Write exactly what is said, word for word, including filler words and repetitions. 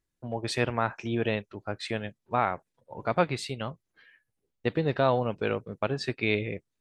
como que ser más libre en tus acciones. Va, o capaz que sí, ¿no? Depende de cada uno, pero me parece que